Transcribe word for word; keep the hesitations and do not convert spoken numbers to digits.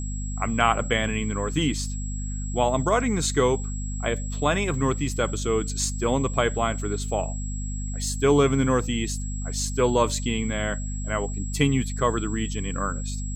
I'm not abandoning the Northeast. While I'm broadening the scope, I have plenty of Northeast episodes still in the pipeline for this fall. I still live in the Northeast, I still love skiing there, and I will continue to cover the region in earnest.